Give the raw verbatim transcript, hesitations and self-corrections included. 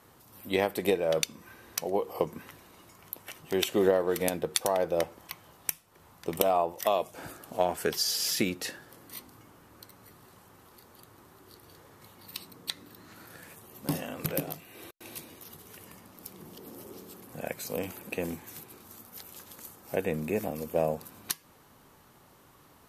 you have to get a, a, a your screwdriver again to pry the the valve up off its seat. And uh, actually came I didn't get on the valve.